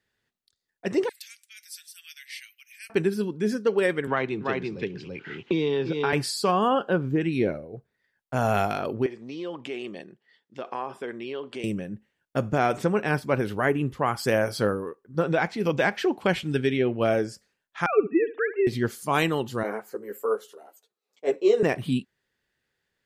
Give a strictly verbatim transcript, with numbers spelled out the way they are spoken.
I think I've talked about this on some other show. What happened, this is, this is the way I've been writing things, writing things lately, is yeah. I saw a video uh, with Neil Gaiman, the author Neil Gaiman, about someone asked about his writing process, or the, the actually the, the actual question of the video was, how different is your final draft from your first draft? And in that, he